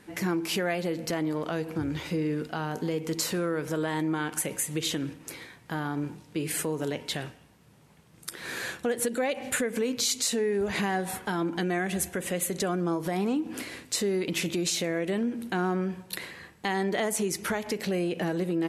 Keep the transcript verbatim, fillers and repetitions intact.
Um, curator Daniel Oakman, who uh, led the tour of the Landmarks exhibition um, before the lecture. Well, it's a great privilege to have um, Emeritus Professor John Mulvaney to introduce Sheridan. Um, and as he's practically a living